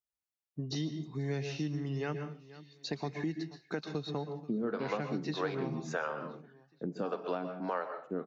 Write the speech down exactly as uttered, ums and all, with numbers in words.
dix rue Achille Millien, cinquante-huit, quatre cents, La Charité-sur-Loire. And so the black mark